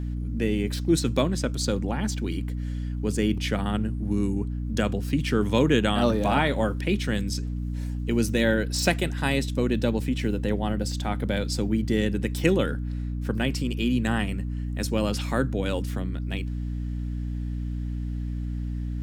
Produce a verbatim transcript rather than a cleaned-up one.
The exclusive bonus episode last week was a John Woo double feature voted on yeah. by our patrons. It was their second highest voted double feature that they wanted us to talk about. So we did The Killer from nineteen eighty-nine as well as Hard Boiled from nineteen